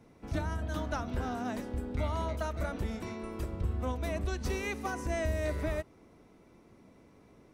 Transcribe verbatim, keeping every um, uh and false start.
Já não dá mais, volta pra mim. Prometo te fazer feliz.